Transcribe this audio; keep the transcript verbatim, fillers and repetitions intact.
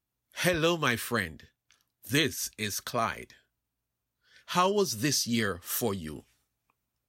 Hello, my friend. This is Clyde. How was this year for you?